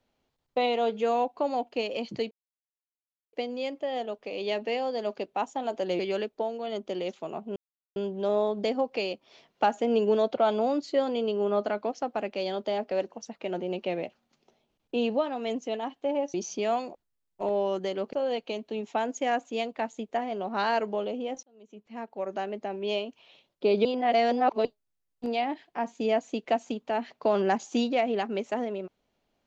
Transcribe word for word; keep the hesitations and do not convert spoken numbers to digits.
pero yo como que estoy pendiente de lo que ella ve o de lo que pasa en la televisión. Yo le pongo en el teléfono. No dejo que pase ningún otro anuncio ni ninguna otra cosa para que ella no tenga que ver cosas que no tiene que ver. Y bueno, mencionaste esa visión o de lo que de que en tu infancia hacían casitas en los árboles y eso, me hiciste acordarme también que yo en una niña hacía así casitas con las sillas y las mesas de mi mamá.